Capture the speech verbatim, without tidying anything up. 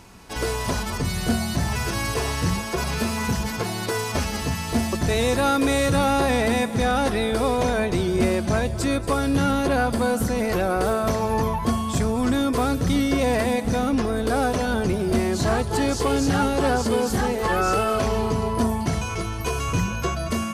तेरा मेरा है प्यार ओ अड़िए बचपन रब सेराओ शुण बाकी है कमला रानी है बचपन रब सेराओ।